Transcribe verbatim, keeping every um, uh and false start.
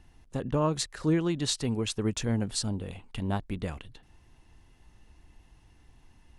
That dogs clearly distinguish the return of Sunday cannot be doubted.